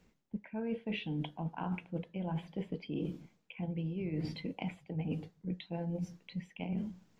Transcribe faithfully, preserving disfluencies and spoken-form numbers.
The coefficient of output elasticity can be used to estimate returns to scale.